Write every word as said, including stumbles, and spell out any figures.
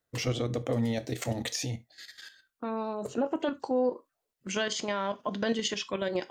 Proszę o dopełnienie tej funkcji. Na początku września odbędzie się szkolenie